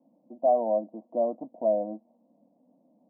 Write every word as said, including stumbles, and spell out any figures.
dot org. Just go to players,